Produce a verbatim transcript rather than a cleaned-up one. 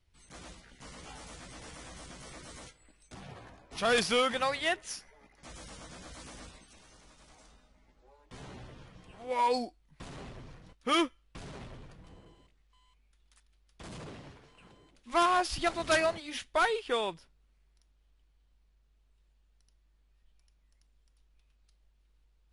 Scheiße, genau jetzt! Wow! Hä? Was? Ich hab doch da ja nicht gespeichert!